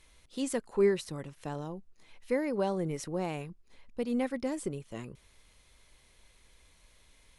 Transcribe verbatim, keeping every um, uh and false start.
He's a queer sort of fellow, very well in his way, but he never does anything.